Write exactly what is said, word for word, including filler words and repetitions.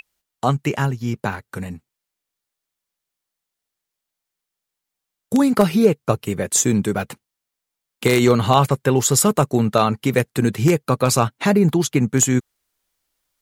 Antti L J Pääkkönen. Kuinka hiekkakivet syntyvät? Keijon haastattelussa Satakuntaan kivettynyt hiekkakasa hädin tuskin pysyy